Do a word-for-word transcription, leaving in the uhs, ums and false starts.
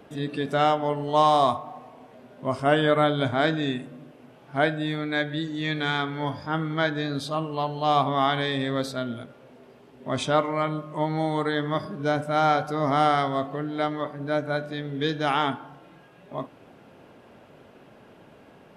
كتاب الله وخير الهدي هدي نبينا محمد صلى الله عليه وسلم وشر الأمور محدثاتها وكل محدثة بدعة